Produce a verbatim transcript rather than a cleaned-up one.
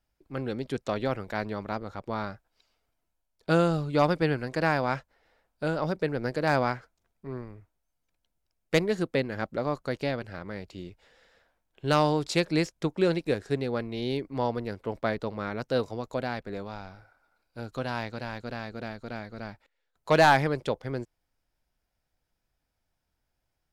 มันเหมือนเป็นจุดต่อยอดของการยอมรับอะครับว่าเออยอมให้เป็นแบบนั้นก็ได้วะเออเอาให้เป็นแบบนั้นก็ได้วะอืมเป็นก็คือเป็นนะครับแล้วก็ค่อยแก้ปัญหาใหม่อีกทีเราเช็คลิสต์ทุกเรื่องที่เกิดขึ้นในวันนี้มองมันอย่างตรงไปตรงมาแล้วเติมคำว่าก็ได้ไปเลยว่าเออก็ได้ก็ได้ก็ได้ก็ได้ก็ได้ก็ได้ก็ได้ให้มันจบให้มัน